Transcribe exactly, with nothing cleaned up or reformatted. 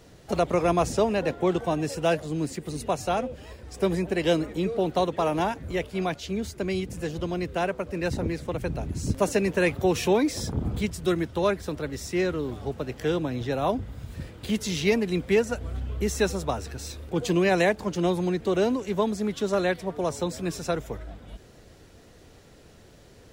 Da programação, né, de acordo com a necessidade que os municípios nos passaram, estamos entregando em Pontal do Paraná e aqui em Matinhos também itens de ajuda humanitária para atender as famílias que foram afetadas. Está sendo entregue colchões, kits de dormitório, que são travesseiro, roupa de cama em geral, kits de higiene, limpeza e cestas básicas. Continue alerta, continuamos monitorando e vamos emitir os alertas à população se necessário for.